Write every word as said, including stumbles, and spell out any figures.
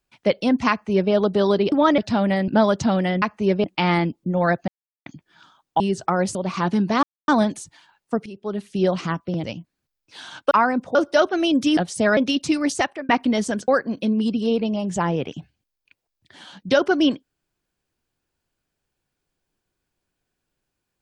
that impact the availability of serotonin, melatonin, and norepinephrine. All these are still to have imbalance for people to feel happy. But are important both dopamine D of serotonin and D two receptor mechanisms important in mediating anxiety. Dopamine